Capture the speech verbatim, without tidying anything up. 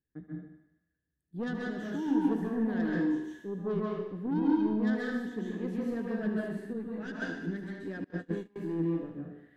Я прошу, заклинаю, чтобы вы меня слышали. Если я говорю шестой патрик, значит я прошу этого.